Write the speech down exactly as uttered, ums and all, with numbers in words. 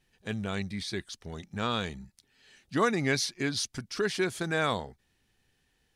and ninety-six point nine. Joining us is Patricia Fennell.